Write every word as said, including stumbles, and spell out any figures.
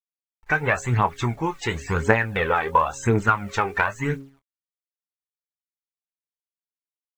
Các nhà sinh học Trung Quốc chỉnh sửa gen để loại bỏ xương răm trong cá giếc.